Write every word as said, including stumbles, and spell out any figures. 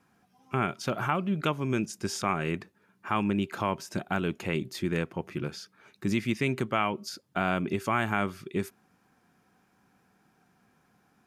Ah, so how do governments decide how many carbs to allocate to their populace? Because if you think about um, if I have if